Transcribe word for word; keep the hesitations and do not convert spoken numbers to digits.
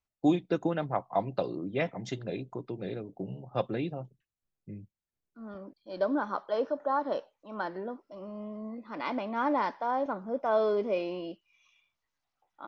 cuối tới cuối năm học ổng tự giác ổng xin nghỉ, cô tôi nghĩ là cũng hợp lý thôi. Ừ. Ừ, thì đúng là hợp lý khúc đó thiệt, nhưng mà lúc hồi nãy bạn nói là tới phần thứ tư thì